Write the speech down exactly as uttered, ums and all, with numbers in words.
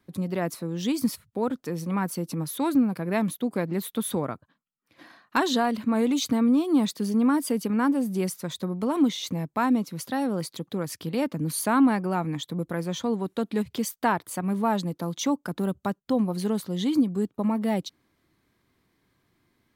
внедрять в свою жизнь спорт, заниматься этим осознанно, когда им стукает лет сто сорок. А жаль, мое личное мнение, что заниматься этим надо с детства, чтобы была мышечная память, выстраивалась структура скелета, но самое главное, чтобы произошел вот тот легкий старт, самый важный толчок, который потом во взрослой жизни будет помогать.